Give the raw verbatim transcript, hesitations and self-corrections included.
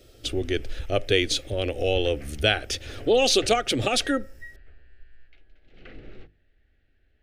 So we'll get updates on all of that. We'll also talk some Husker